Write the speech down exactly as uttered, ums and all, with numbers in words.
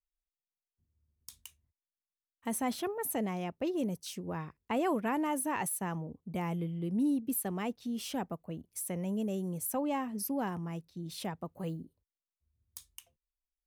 Hasashen masana ya bayyana cewa a yau rana za a samu da lullumi bisa maki sha bakwai sannan yanayin ya sauya zuwa maki sha bakwai.